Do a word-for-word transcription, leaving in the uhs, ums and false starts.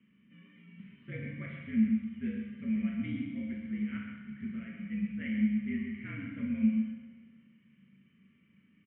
So the question that someone like me obviously asks, because I'm insane, is can someone